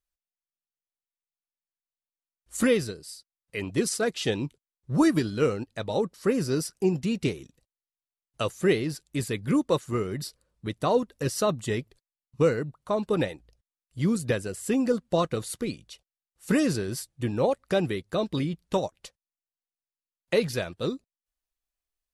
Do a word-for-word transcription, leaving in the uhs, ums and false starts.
Phrases. In this section, we will learn about phrases in detail. A phrase is a group of words without a subject-verb component, used as a single part of speech. Phrases do not convey complete thought. Example: